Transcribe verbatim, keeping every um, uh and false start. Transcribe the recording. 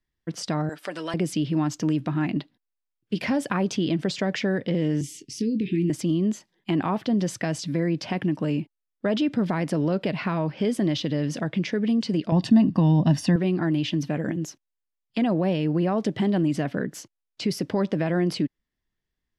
Star for the legacy he wants to leave behind. Because I T infrastructure is so behind the scenes and often discussed very technically, Reggie provides a look at how his initiatives are contributing to the ultimate goal of serving our nation's veterans. In a way, we all depend on these efforts to support the veterans who